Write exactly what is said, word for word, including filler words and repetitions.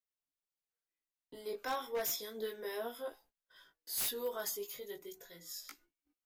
Les paroissiens demeurent sourds à ces cris de détresse.